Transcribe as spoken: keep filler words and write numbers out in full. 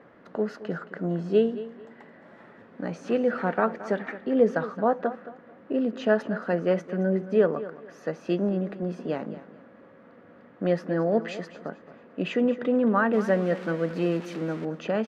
псковских князей носили характер или захватов, или частных хозяйственных сделок с соседними князьями. Местное общество еще не принимали заметного деятельного участия